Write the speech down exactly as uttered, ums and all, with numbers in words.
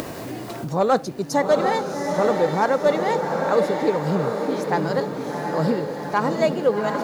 भल चिकित्सा करेंगे भल व्यवहार करेंगे आउ से स्थान रही रोगी मैंने